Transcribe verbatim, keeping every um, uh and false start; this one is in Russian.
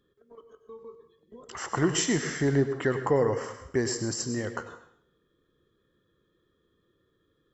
включи филипп киркоров песня снег